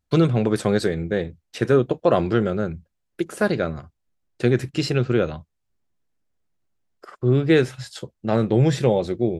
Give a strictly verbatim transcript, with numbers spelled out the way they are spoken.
부는 방법이 정해져 있는데 제대로 똑바로 안 불면은 삑사리가 나. 되게 듣기 싫은 소리가 나. 그게 사실 저- 나는 너무 싫어가지고